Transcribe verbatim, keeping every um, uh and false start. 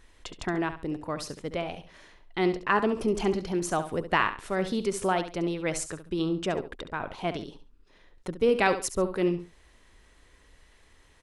to turn up in the course of the day, and Adam contented himself with that, for he disliked any risk of being joked about Hetty. The big, outspoken